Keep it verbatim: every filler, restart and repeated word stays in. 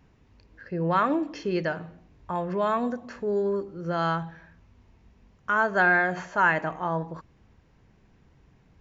He wanted around to the other side of